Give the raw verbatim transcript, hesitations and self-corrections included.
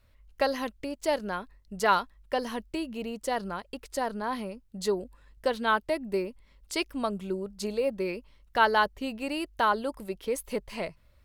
ਕਲਹੱਟੀ ਝਰਨਾ ਜਾਂ ਕਲਹੱਟੀ-ਗਿਰੀ ਝਰਨਾ ਇੱਕ ਝਰਨਾ ਹੈ ਜੋ ਕਰਨਾਟਕ ਦੇ ਚਿਕਮਗਲੂਰ ਜ਼ਿਲ੍ਹੇ ਦੇ ਕਾਲਾਥੀਗਿਰੀ ਤਾਲੁਕ ਵਿਖੇ ਸਥਿਤ ਹੈ।